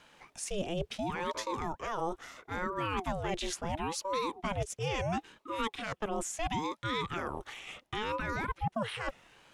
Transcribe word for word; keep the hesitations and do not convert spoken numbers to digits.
C A P I T O L, uh, where the legislators meet, but it's in the capital city, I O. And a lot of people have